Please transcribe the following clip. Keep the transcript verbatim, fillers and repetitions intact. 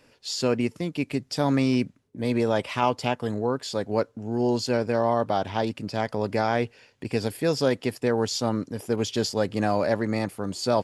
So do you think you could tell me maybe like how tackling works, like what rules are there are about how you can tackle a guy? Because it feels like if there were some, if there was just like, you know, every man for himself,